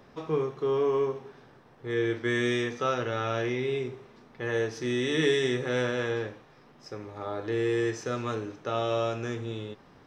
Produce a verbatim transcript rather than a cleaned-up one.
आपको ये बेकरारी कैसी है, संभाले संभलता नहीं।